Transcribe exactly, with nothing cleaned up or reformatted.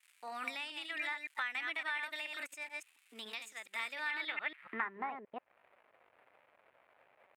ഓൺലൈനിലുള്ള പണമിടപാടുകളെ കുറിച്ച് നിങ്ങൾ ശ്രദ്ധാലുവാണല്ലോ. നന്നായി.